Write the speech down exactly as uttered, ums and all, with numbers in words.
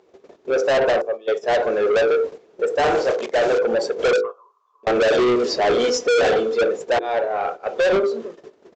no estaba tan familiarizada con el brother. Estábamos aplicando como sector, mandando a I M S S, a ISSSTE, a I M S S Bienestar, a, a todos,